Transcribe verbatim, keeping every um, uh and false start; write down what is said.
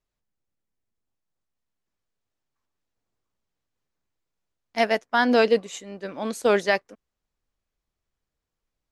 Evet, ben de öyle düşündüm. Onu soracaktım.